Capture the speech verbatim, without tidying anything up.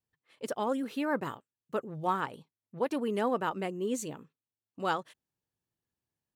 It's all you hear about. But why? What do we know about magnesium? Well,